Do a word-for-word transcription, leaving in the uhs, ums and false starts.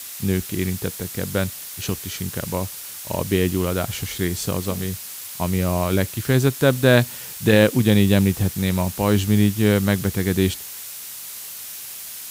nők érintettek ebben, és ott is inkább a, a bélgyulladásos része az, ami, ami a legkifejezettebb, de, de ugyanígy említhetném a pajzsmirigy megbetegedést,